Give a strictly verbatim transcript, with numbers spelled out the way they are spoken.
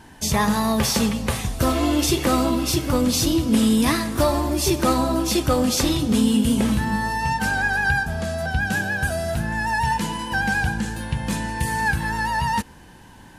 消息，恭喜恭喜恭喜你呀！恭喜恭喜恭喜你！